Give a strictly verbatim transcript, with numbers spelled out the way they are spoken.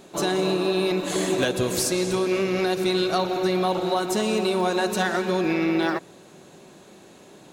لتفسدن في الأرض مرتين ولتعلن